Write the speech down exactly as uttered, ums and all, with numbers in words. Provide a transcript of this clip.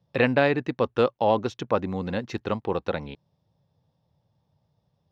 രണ്ടായിരത്തി പത്ത് ഓഗസ്റ്റ് പതിമൂന്നിന് ചിത്രം പുറത്തിറങ്ങി.